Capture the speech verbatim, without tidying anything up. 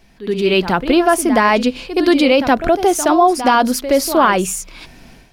do direito à privacidade e do direito à proteção aos dados pessoais.